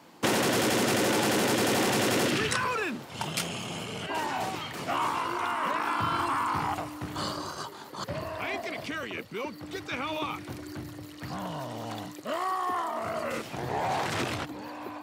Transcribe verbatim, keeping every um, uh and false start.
I ain't gonna carry it, Bill. Get the hell up!